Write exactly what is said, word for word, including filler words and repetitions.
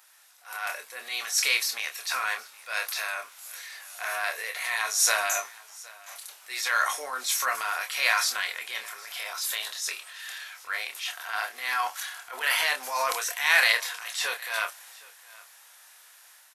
Uh, the name escapes me at the time, but uh, uh, it has, uh, these are horns from uh, Chaos Knight, again from the Chaos Fantasy range. Uh, now, I went ahead and while I was at it, I took uh,